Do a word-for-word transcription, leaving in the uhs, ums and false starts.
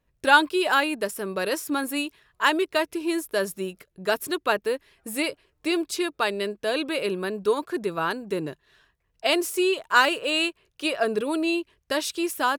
ترٛانٛکہِ آیہِ دسمبرس منٛزٕے امہِ کتھِ ہٕنٛز تصدیٖق گژھنہٕ پتہٕ زِ تِم چھِ پننٮ۪ن طٲلبہِ عٔلمن دھوکہٕ دِوان دِنہٕ، این سی اے اے کہِ أنٛدروٗنی تشخیصات۔